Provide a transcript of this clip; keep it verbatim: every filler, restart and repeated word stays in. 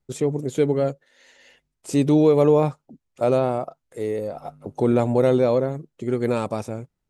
porque en su época, si tú evalúas a la, eh, a- con las morales de ahora, yo creo que nada pasa.